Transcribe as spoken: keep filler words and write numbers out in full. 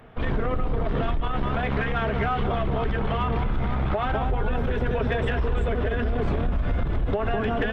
Χρόνο μπροστά μας μέχρι αργά το απόγευμα. Πάρα πολλές τις υποσχέσεις συμμετοχές, μοναδικές.